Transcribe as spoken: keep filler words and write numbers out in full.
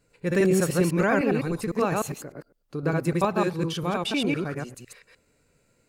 Это не совсем правильно, хоть и классика. Туда, где падают, лучше вообще не ходить.